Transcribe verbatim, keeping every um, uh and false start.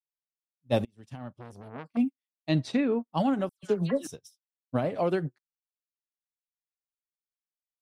that these retirement plans are working. And two, I want to know if they're risks, right? Are there